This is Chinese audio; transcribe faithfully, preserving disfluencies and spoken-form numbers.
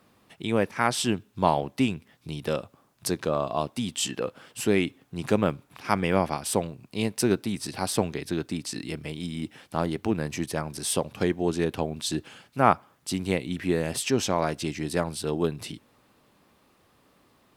因为它是铆定你的这个呃地址的，所以你根本他没办法送，因为这个地址他送给这个地址也没意义，然后也不能去这样子送推播这些通知。那今天 E P N S 就是要来解决这样子的问题。